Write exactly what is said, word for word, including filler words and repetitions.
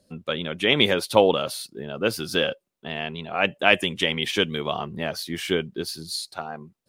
But, you know, Jamie has told us, you know, this is it. And, you know, I, I think Jamie should move on. Yes, you should. This is time